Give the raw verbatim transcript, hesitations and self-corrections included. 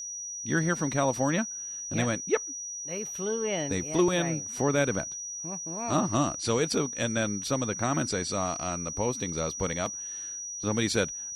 You're here from California? And yep. they went, yep. They flew in. They yeah, flew in right. for that event. Uh-huh. uh-huh. So it's a, and then some of the comments I saw on the postings I was putting up, somebody said,